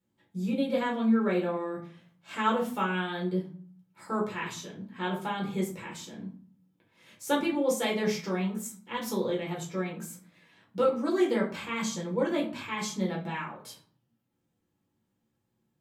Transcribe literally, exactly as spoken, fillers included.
You need to have on your radar how to find her passion, how to find his passion. Some people will say their strengths. Absolutely, they have strengths. But really their passion. What are they passionate about?